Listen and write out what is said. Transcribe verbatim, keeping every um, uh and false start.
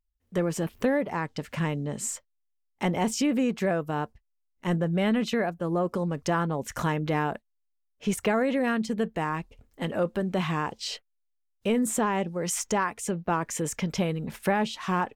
There was a third act of kindness. An S U V drove up, and the manager of the local McDonald's climbed out. He scurried around to the back and opened the hatch. Inside were stacks of boxes containing fresh, hot